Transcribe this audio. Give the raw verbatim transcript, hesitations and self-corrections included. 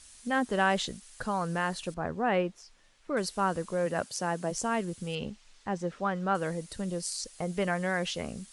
Not that I should call him master by rights, for his father growed up side by side with me, as if one mother had twinned us and been our nourishing.